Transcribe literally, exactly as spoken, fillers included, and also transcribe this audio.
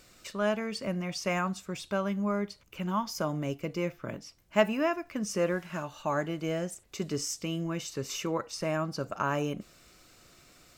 Letters and their sounds for spelling words can also make a difference. Have you ever considered how hard it is to distinguish the short sounds of I and